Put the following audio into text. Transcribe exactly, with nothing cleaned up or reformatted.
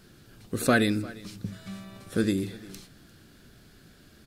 We're fighting for the